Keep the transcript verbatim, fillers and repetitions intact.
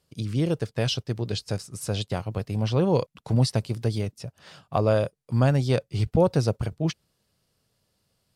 і вірити в те, що ти будеш це все життя робити. І, можливо, комусь так і вдається. Але в мене є гіпотеза, припущення,